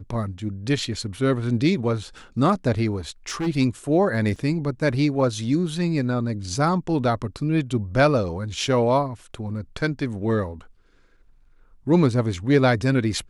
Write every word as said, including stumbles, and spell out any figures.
upon judicious observers, indeed, was not that he was treating for anything, but that he was using an unexampled opportunity to bellow and show off to an attentive world. Rumors of his real identity